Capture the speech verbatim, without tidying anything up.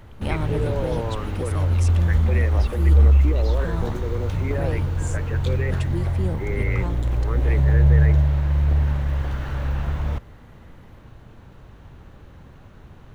We honor the great because they have exterminated freedom and power, grace, which we feel to be proper.